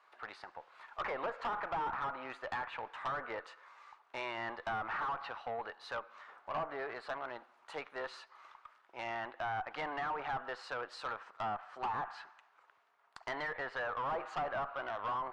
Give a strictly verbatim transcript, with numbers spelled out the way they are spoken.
Pretty simple. Okay, let's talk about how to use the actual target and um, how to hold it. So what I'll do is I'm going to take this, and uh, again, now we have this so it's sort of uh, flat, and there is a right side up and a wrong